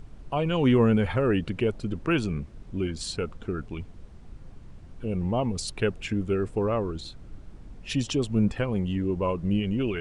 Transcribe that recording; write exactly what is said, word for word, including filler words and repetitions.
"I know you're in a hurry to get to the prison," Liz said curtly. "And Mama's kept you there for hours. She's just been telling you about me and Yulia."